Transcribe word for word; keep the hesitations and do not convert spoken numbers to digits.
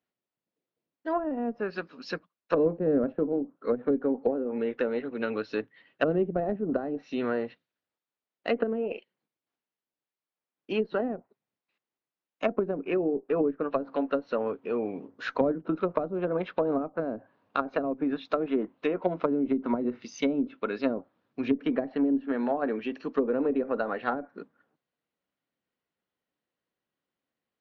Não, é, você, você você falou que eu acho que eu, con- eu acho que eu concordo meio que também mesma opinião que você. Ela meio que vai ajudar em si, mas. Aí também, isso é. É, por exemplo, eu, eu hoje quando eu faço computação, eu escolho tudo que eu faço, eu geralmente ponho lá pra. Ah, sei lá, eu fiz isso de tal jeito. Ter como fazer um jeito mais eficiente, por exemplo, um jeito que gaste menos memória, um jeito que o programa iria rodar mais rápido.